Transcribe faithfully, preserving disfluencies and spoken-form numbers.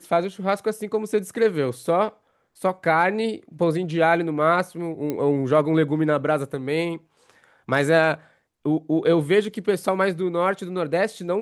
fazem o churrasco assim como você descreveu, só, só carne, um pãozinho de alho no máximo, um, um, joga um legume na brasa também. Mas é, o, o- eu vejo que o pessoal mais do norte e do nordeste não